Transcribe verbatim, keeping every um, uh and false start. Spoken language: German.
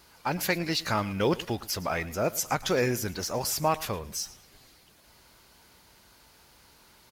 Anfänglich kamen Notebooks zum Einsatz, aktuell sind es auch Smartphones.